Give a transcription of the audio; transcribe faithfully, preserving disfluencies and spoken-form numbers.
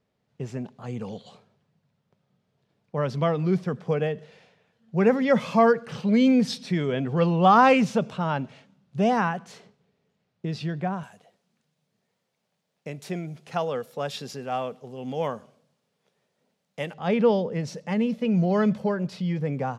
is an idol. Or as Martin Luther put it, whatever your heart clings to and relies upon, that is your God. And Tim Keller fleshes it out a little more. An idol is anything more important to you than God.